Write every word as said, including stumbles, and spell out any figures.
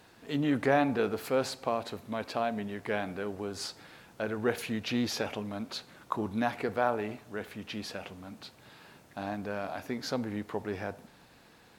In Uganda, the first part of my time in Uganda was at a refugee settlement called Nakivale Refugee Settlement. And uh, I think some of you probably had